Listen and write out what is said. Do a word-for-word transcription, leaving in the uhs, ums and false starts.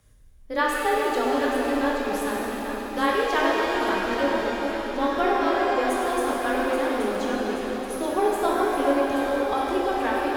ରାସ୍ତାରେ ଯମୁନା ସ୍ଥିର ତୁଷାର ଗାଡ଼ି ଚାଳକଙ୍କ ରାତିରେ ମଙ୍ଗଳବାର ବ୍ୟସ୍ତ ସକାଳ ବେଳା ମ୍ୟୁଜିୟମରେ ଷୋହଳ ଶହ କିଲୋମିଟରରୁ ଅଧିକ ଟ୍ରାଫିକ୍